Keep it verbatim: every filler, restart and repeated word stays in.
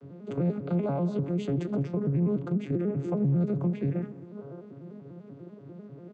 The grant allows the person to control a remote computer from another computer.